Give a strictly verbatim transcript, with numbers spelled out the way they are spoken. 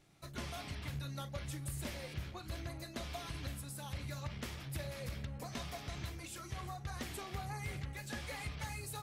Not what you say. We're living in the violent society. Well, let me show you a better way. Get your game face up.